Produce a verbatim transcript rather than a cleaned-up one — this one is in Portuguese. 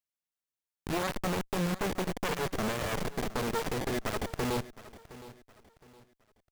E eu acho também que é muito